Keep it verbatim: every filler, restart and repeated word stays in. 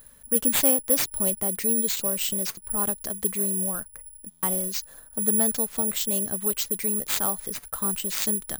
We can say at this point that dream distortion is the product of the dream work, that is, of the mental functioning of which the dream itself is the conscious symptom.